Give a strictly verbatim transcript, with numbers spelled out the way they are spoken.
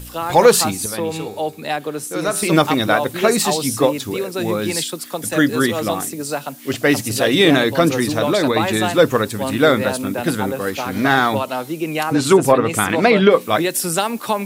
policies of any sort. There was absolutely nothing of that. The closest you got to it was the pre-brief line, which basically say, you know, countries had low wages, low productivity, low investment because of immigration. Now, this is all part of a plan. It may look like